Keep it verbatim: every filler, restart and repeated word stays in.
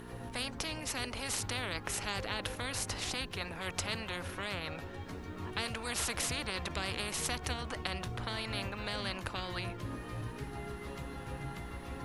Faintings and hysterics had at first shaken her tender frame, and were succeeded by a settled and pining melancholy.